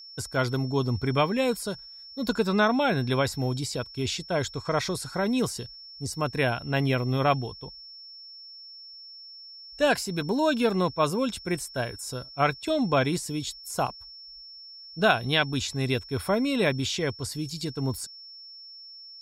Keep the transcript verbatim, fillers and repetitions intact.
С каждым годом прибавляются. Ну так это нормально для восьмого десятка. Я считаю, что хорошо сохранился, несмотря на нервную работу. Так себе блогер, но позвольте представиться. Артем Борисович Цап. Да, необычная редкая фамилия, обещаю посвятить этому ц...